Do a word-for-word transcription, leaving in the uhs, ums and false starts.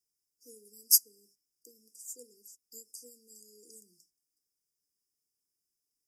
He once was pumped full of adrenaline.